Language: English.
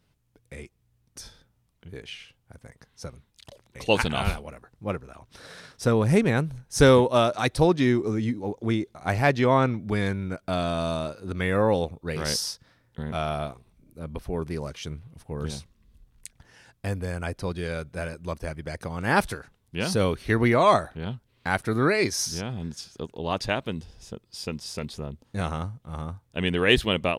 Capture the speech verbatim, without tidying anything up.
eight-ish, I think. Seven. Eight. Close I, enough. I don't know, whatever. Whatever the hell. So, hey, man. So uh, I told you, you we I had you on when uh, the mayoral race right. Right. Uh, uh, before the election, of course. Yeah. And then I told you that I'd love to have you back on after. Yeah. So here we are. Yeah. After the race. Yeah, and it's, a lot's happened since since then. Uh-huh, uh-huh. I mean, the race went about